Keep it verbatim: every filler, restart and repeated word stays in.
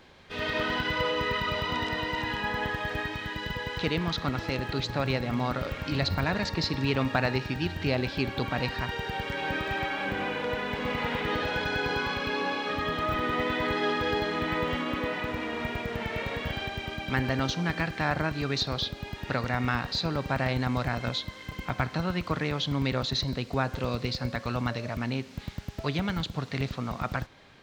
Queremos conocer tu historia de amor y las palabras que sirvieron para decidirte a elegir tu pareja. Mándanos una carta a Radio Besos, programa Solo para Enamorados, apartado de correos número sesenta y cuatro de Santa Coloma de Gramenet, o llámanos por teléfono a partir